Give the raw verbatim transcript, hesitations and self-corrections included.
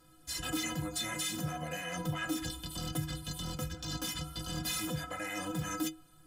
She pop it down,